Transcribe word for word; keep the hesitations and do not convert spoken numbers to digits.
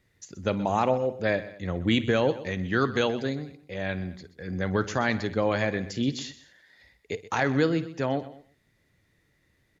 the model that, you know, we built and you're building, and and then we're trying to go ahead and teach, I really don't